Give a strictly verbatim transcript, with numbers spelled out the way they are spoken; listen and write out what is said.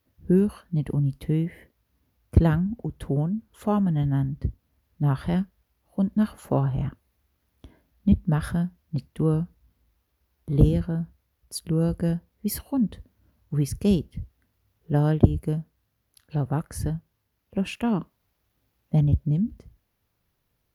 Hoch nicht ohne Tief, Klang und Ton formen einander, nachher und nach vorher. Nicht mache, nicht tue, lehre, zu schauen, wie's rund und wie's geht. La liegen, la wachsen, la stehen. Wer nicht nimmt,